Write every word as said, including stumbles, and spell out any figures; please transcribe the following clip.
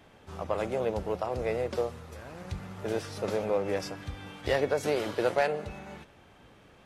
Apalagi yang lima puluh tahun kayaknya itu itu sesuatu yang luar biasa. Ya kita sih Peter Pan